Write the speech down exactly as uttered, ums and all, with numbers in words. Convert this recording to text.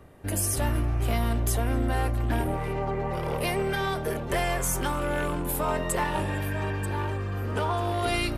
'Cause I can't turn back now. You know that there's no room for doubt. No, we